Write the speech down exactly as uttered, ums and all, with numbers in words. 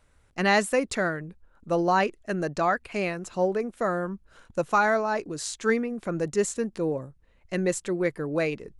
And as they turned, the light and the dark hands holding firm, the firelight was streaming from the distant door, and Mister Wicker waited.